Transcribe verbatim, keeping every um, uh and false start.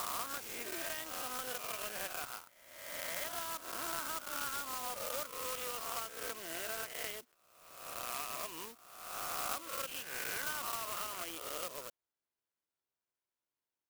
आमश्रेण सम्बन्धप्रबन्धः यदा पुनः पुनः मम पोर्ट्फोलियो स्थापितं निरलक्षयत् अहं तं प्रति घृणाभावः मयि अभवत्।